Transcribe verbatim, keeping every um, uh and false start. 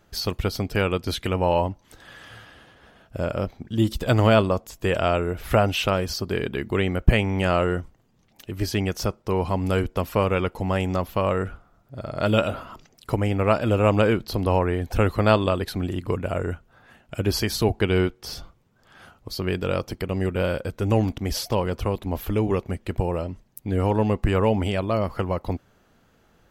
Så presenterade att det skulle vara eh, likt N H L, att det är franchise och det, det går in med pengar. Det finns inget sätt att hamna utanför eller komma innanför. Eh, eller komma in och ra- eller ramla ut som det har i traditionella liksom, ligor där är det sist åker det ut och så vidare. Jag tycker de gjorde ett enormt misstag. Jag tror att de har förlorat mycket på det. Nu håller de upp att göra om hela själva kont-